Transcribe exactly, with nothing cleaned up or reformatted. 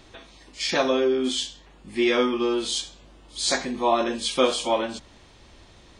cellos, violas, second violins, first violins.